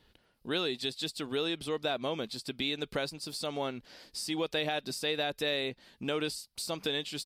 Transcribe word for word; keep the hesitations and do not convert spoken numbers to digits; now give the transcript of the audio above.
Really, just, just to really absorb that moment, just to be in the presence of someone, see what they had to say that day, notice something interesting